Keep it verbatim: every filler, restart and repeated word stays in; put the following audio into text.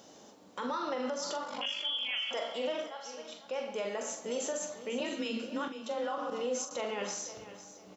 Among member stock the event clubs which get their leases renewed may not enjoy long lease tenures.